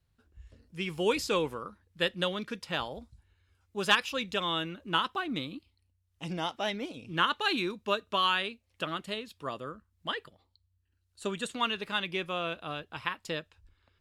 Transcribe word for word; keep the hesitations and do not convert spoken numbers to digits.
The voiceover that no one could tell was actually done not by me. And not by me. Not by you, but by Dante's brother, Michael. So we just wanted to kind of give a, a, a hat tip